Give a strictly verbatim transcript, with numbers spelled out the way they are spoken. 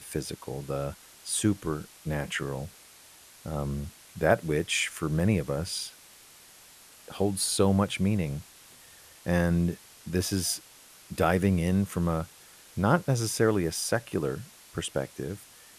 physical, the supernatural, um, that which for many of us holds so much meaning. And this is diving in from a not necessarily a secular perspective,